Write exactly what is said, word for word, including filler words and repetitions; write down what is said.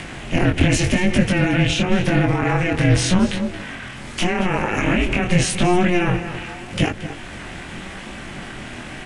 Il presidente della Regione della Moravia del Sud, terra ricca di storia,